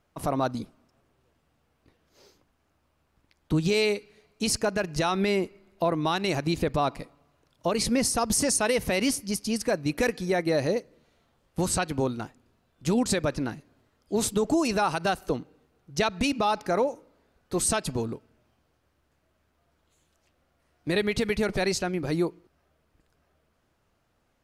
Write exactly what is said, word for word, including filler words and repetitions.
फरमा दी। तो ये इस कदर जामे और माने हदीस पाक है, और इसमें सबसे सरे फहरिस्त जिस चीज़ का जिक्र किया गया है वो सच बोलना है, झूठ से बचना है। उस दुकू इज़ा हदस्तुम, जब भी बात करो तो सच बोलो। मेरे मीठे मीठे और प्यारे इस्लामी भाइयों,